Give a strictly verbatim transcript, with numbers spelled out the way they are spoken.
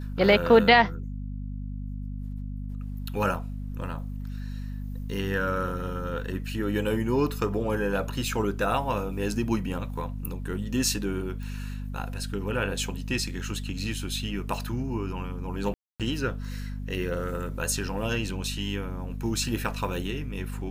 Il y a les codas. Euh, voilà, voilà. Et, euh, et puis il euh, y en a une autre, bon, elle, elle a pris sur le tard, mais elle se débrouille bien, quoi. Donc euh, l'idée c'est de... Bah, parce que voilà, la surdité c'est quelque chose qui existe aussi partout, dans, le, dans les entreprises. Et euh, bah, ces gens-là, ils ont aussi, euh, on peut aussi les faire travailler, mais il faut